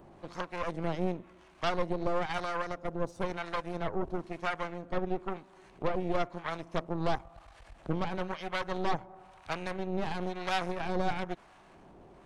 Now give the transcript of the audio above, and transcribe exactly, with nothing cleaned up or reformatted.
الخلق أجمعين. قال جل وعلا: ولقد وصينا الذين أوتوا الكتاب من قبلكم وإياكم أن اتقوا الله. ثم اعلموا عباد الله أن من نعم الله على عبده